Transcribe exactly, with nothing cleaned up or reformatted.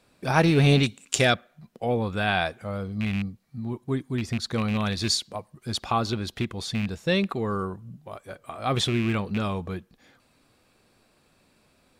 How do you handicap all of that? Uh, I mean, what, what do you think's going on? Is this as positive as people seem to think, or obviously we don't know, but